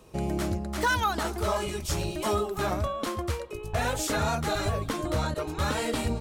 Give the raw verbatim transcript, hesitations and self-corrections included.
Come on, I call you Jehovah El Shaddai. You are the mighty